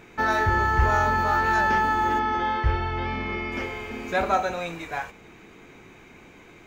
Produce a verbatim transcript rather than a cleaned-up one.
Ay, magmamahal. Sir, tatanungin kita.